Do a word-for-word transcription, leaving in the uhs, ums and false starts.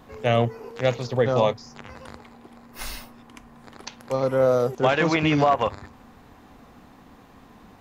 No, you're not supposed to break no. blocks. But, uh... Why do we need lava?